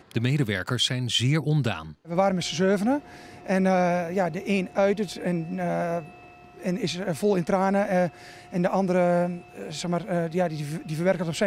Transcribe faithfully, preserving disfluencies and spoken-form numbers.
De medewerkers zijn zeer ondaan. We waren met z'n zevenen en uh, ja, de een uit het en, uh, en is vol in tranen uh, en de andere uh, zeg maar, uh, ja, die, die verwerkt het op zijn